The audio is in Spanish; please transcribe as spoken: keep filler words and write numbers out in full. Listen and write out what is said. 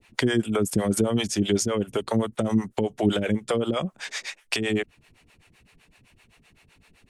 que los temas de domicilio se ha vuelto como tan popular en todo lado que